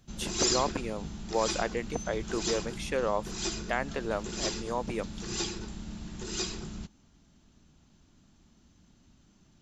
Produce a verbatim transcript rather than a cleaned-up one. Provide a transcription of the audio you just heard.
Tylopium was identified to be a mixture of tantalum and niobium.